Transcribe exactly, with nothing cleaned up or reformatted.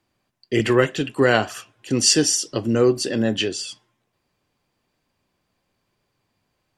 A directed graph consists of nodes and edges.